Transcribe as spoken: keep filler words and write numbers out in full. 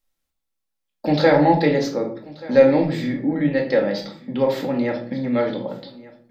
Contrairement au télescope, la longue-vue ou lunette terrestre doit fournir une image droite.